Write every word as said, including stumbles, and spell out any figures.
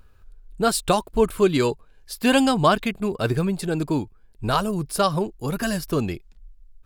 నా stock portfolio స్థిరంగా మార్కెట్ను అధిగమించినందుకు నాలో ఉత్సాహం ఉరకలేస్తోంది.